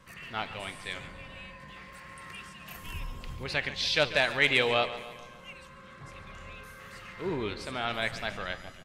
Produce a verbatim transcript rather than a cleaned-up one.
Not going to. Wish I could shut that radio up. Ooh, semi-automatic sniper rifle.